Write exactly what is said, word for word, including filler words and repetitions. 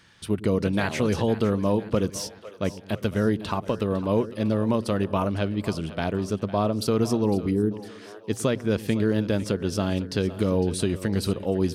would go to naturally hold the remote, but it's like at the very top of the remote, and the remote's already bottom heavy because there's batteries at the bottom, so it is a little weird. It's like the finger indents are designed to go so your fingers would always